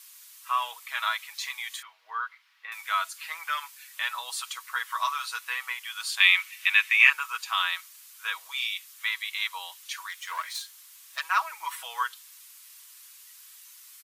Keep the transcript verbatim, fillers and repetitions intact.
How can I continue to work in God's kingdom and also to pray for others that they may do the same, and at the end of the time, that we may be able to rejoice. And now we move forward